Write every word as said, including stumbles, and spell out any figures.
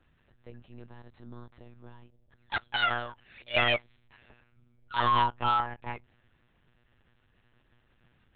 Thinking about a tomato, right? Oh, yes. Oh, God, that's